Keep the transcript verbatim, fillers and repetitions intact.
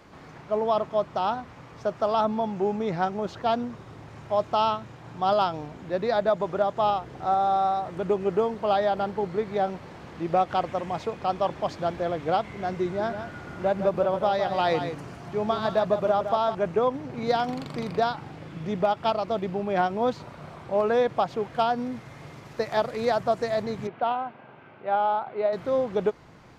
keluar kota setelah membumi hanguskan kota Malang. Jadi ada beberapa gedung-gedung uh, pelayanan publik yang dibakar, termasuk kantor pos dan telegraf nantinya, dan, dan beberapa, beberapa yang lain. lain. Cuma ada beberapa gedung yang tidak dibakar atau dibumi hangus oleh pasukan T R I atau T N I kita, ya, yaitu gedung